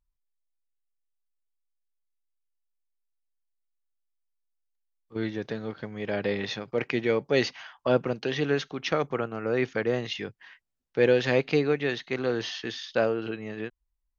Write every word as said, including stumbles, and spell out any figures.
Uy, yo tengo que mirar eso, porque yo pues, o de pronto sí lo he escuchado, pero no lo diferencio. Pero ¿sabe qué digo yo? Es que los estadounidenses